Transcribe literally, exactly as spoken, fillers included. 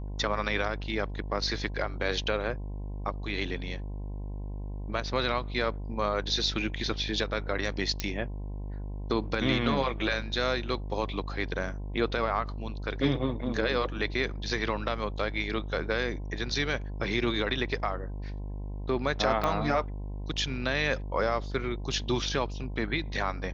जमाना नहीं रहा कि आपके पास सिर्फ एक एम्बेसडर है, आपको यही लेनी है। मैं समझ रहा हूँ कि आप जैसे सुजुकी सबसे ज्यादा गाड़ियां बेचती है, तो बलिनो और ग्लेंजा ये लोग बहुत लोग खरीद रहे हैं। ये होता है आंख मूंद करके गए और लेके, जैसे हीरो होंडा में होता है कि हीरो गए एजेंसी में और हीरो की गाड़ी लेके आ गए। तो मैं चाहता हूँ कि आप कुछ नए या फिर कुछ दूसरे ऑप्शन पे भी ध्यान दें।